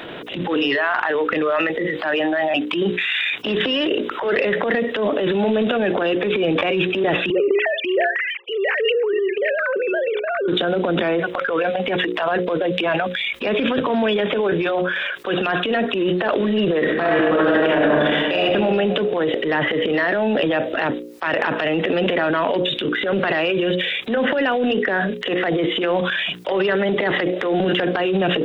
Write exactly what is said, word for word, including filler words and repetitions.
impunidad, algo que nuevamente se está viendo en Haití. Y sí, es correcto, es un momento en el cual el presidente Aristide sigue luchando contra eso porque obviamente afectaba al pueblo haitiano, y así fue como ella se volvió, pues más que una activista, un líder para el pueblo haitiano. En ese momento pues la asesinaron, ella aparentemente era una obstrucción para ellos. No fue la única que falleció, obviamente afectó mucho al país, me afectó